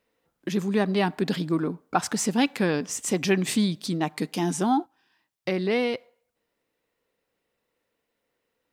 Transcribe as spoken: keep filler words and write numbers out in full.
J'ai voulu amener un peu de rigolo, parce que c'est vrai que cette jeune fille qui n'a que quinze ans, elle est